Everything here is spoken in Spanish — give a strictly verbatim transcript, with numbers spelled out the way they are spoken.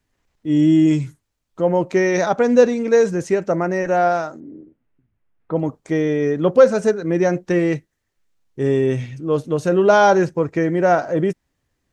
Y como que aprender inglés de cierta manera, como que lo puedes hacer mediante eh, los, los celulares, porque mira, he visto